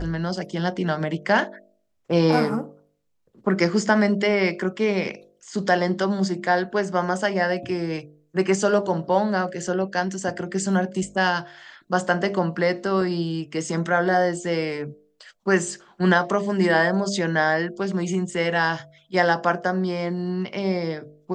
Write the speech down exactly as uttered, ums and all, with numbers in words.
al menos aquí en Latinoamérica, eh, Ajá. porque justamente creo que su talento musical pues va más allá de que, de que solo componga o que solo cante, o sea, creo que es un artista bastante completo y que siempre habla desde pues una profundidad emocional pues muy sincera y a la par también... eh,